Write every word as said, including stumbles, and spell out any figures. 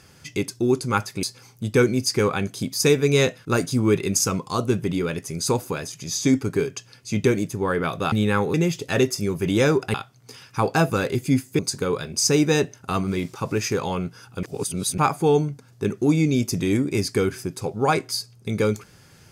It automatically, you don't need to go and keep saving it like you would in some other video editing softwares, which is super good. So you don't need to worry about that. And you now finished editing your video. And however, if you want to go and save it um, and maybe publish it on a platform, then all you need to do is go to the top right and go and